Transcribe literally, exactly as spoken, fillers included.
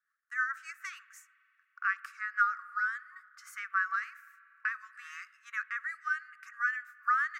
There are a few things. I cannot run to save my life. I will be, you know, everyone can run and run